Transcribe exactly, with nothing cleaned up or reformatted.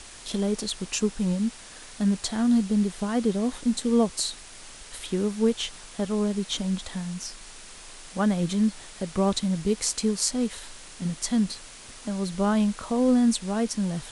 Chelators were trooping in, and the town had been divided off into lots, a few of which had already changed hands. One agent had brought in a big steel safe and a tent, and was buying coal lands right and left.